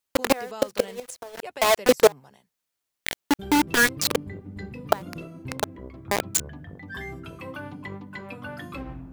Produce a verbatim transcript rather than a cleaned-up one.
Puntti Valtonen ja Petteri Summanen.